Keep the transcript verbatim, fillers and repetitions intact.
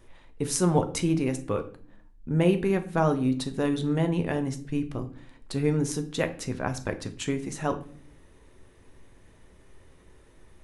if somewhat tedious book, may be of value to those many earnest people to whom the subjective aspect of truth is helpful.